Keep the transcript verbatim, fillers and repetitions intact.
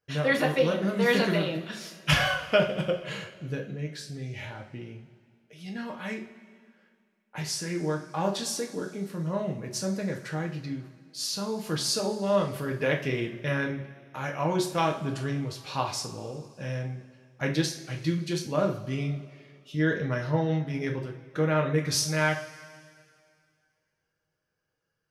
No, There's a let let theme. let me There's a think of theme. a that makes me happy. You know, I I say work, I'll just say working from home. It's something I've tried to do so for so long, for a decade, and I always thought the dream was possible. And I just I do just love being here in my home, being able to go down and make a snack,